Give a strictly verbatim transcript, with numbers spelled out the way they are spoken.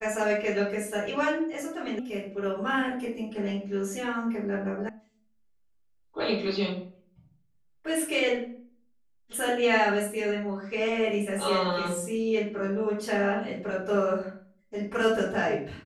sabe qué es lo que está. Igual, eso también, que el puro marketing, que la inclusión, que bla, bla, bla. Pues que él salía vestido de mujer y se hacía el que sí, el pro lucha, el pro todo, el prototype.